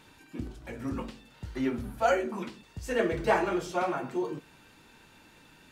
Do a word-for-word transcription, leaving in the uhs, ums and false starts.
I don't know. You're very good. Say the McDonald's, I'm sorry, man.